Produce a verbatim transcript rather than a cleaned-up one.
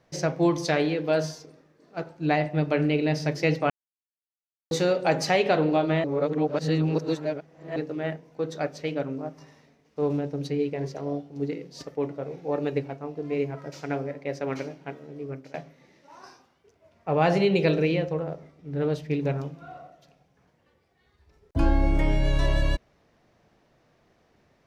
Support चाहिए बस life में बढ़ने के लिए, सक्सेस कुछ अच्छा ही करूँगा मैं, तो मैं कुछ अच्छा ही करूँगा। तो मैं तुमसे यही कहना चाहूँगा कि मुझे सपोर्ट करो और मैं दिखाता हूँ कि मेरे यहाँ पर खाना वगैरह कैसा बन रहा है, खाना नहीं बन रहा है। आवाज़ नहीं निकल रही है, थोड़ा नर्वस फील कर रहा हूँ।